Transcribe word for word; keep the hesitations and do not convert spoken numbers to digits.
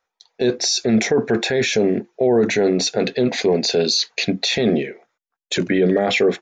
Its interpretation, origins and influences continue to be a matter of